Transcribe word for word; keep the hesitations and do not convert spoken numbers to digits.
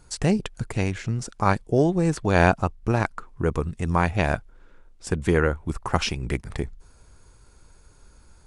"State occasions I always wear a black ribbon in my hair," said Vera with crushing dignity.